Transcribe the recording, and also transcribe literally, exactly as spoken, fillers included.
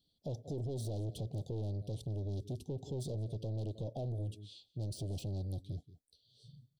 akkor hozzájuthatnak olyan technológiai titkokhoz, amiket Amerika amúgy nem szívesen ad neki.